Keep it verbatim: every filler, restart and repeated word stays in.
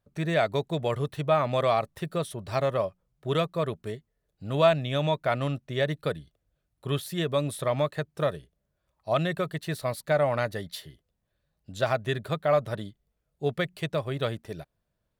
ଗତିରେ ଆଗକୁ ବଢୁଥିବା ଆମର ଆର୍ଥିକ ସୁଧାରର ପୂରକ ରୂପେ ନୂଆ ନିୟମକାନୁନ ତିଆରି କରି କୃଷି ଏବଂ ଶ୍ରମ କ୍ଷେତ୍ରରେ ଅନେକ କିଛି ସଂସ୍କାର ଅଣାଯାଇଛି, ଯାହା ଦୀର୍ଘକାଳ ଧରି ଉପେକ୍ଷିତ ହୋଇ ରହିଥିଲା ।